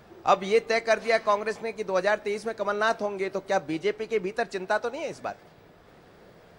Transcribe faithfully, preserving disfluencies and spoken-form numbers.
अब ये तय कर दिया कांग्रेस ने कि दो हज़ार तेईस में कमलनाथ होंगे, तो क्या बीजेपी के भीतर चिंता तो नहीं है इस बात?